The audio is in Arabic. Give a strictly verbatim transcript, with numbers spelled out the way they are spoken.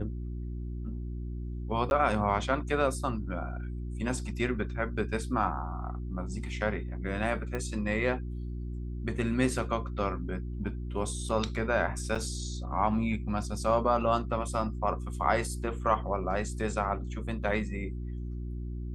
وهو ده هو عشان كده اصلا في ناس كتير بتحب تسمع مزيكا شرقي، يعني لان هي بتحس ان هي بتلمسك اكتر، بت... بتوصل كده احساس عميق، مثلا سواء بقى لو انت مثلا فر- ف- عايز تفرح ولا عايز تزعل، شوف انت عايز ايه.